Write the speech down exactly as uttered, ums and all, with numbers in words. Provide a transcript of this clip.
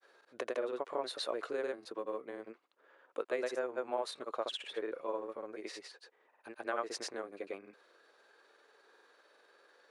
There was a promise of clearance of about noon, but later more snow clusters drifted over from the east, and now it is snowing again.